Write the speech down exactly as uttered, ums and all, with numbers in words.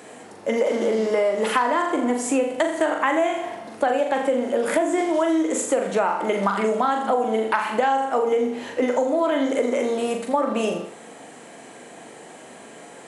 الحالات النفسية تأثر على طريقة الخزن والاسترجاع للمعلومات أو للأحداث أو للأمور اللي تمر بيه.